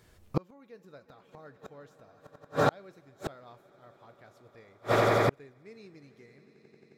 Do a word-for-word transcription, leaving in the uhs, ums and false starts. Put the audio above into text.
Before we get into that, that hardcore stuff, I always like to start off our podcast with a with a mini mini game.